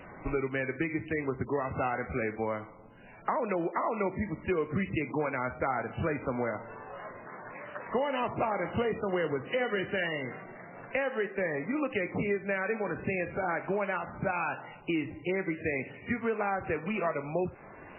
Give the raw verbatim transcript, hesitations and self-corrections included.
Little man, the biggest thing was to go outside and play, boy. I don't know, I don't know if people still appreciate going outside and play somewhere. Going outside and play somewhere was everything. Everything. You look at kids now, they want to stay inside. Going outside is everything. You realize that we are the most